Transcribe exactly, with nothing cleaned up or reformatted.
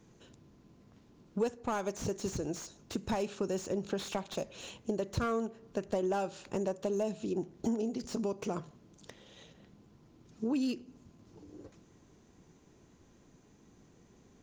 with private citizens to pay for this infrastructure in the town that they love and that they live in, in Ditsobotla. We